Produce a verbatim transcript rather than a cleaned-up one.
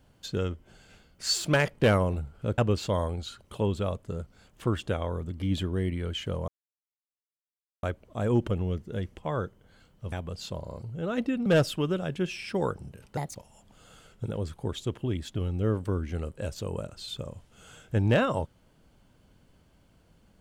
So Smackdown, a couple of songs, close out the first hour of the Geezer Radio Show. I, I open with a part of ABBA song, and I didn't mess with it, I just shortened it, that's all. And that was, of course, the Police doing their version of S O S. So, and now